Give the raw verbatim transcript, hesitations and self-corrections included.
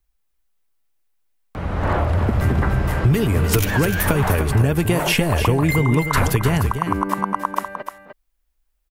Millions of great photos never get shared or even looked at again.